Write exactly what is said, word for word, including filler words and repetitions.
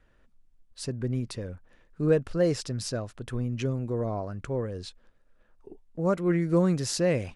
said Benito, who had placed himself between Joam Garral and Torres. "What were you going to say?"